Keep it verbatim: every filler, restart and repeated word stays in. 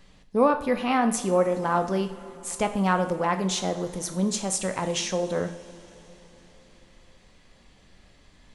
"Throw up your hands," he ordered loudly, stepping out of the wagon shed with his Winchester at his shoulder.